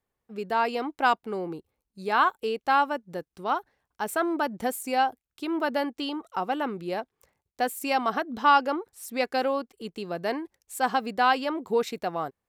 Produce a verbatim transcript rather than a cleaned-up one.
विदायं प्राप्नोमि, या एतावत् दत्त्वा असम्बद्धस्य किंवदन्तीम् अवलम्ब्य तस्य महद्भागं स्व्यकरोत् इति वदन् सः विदायं घोषितवान्।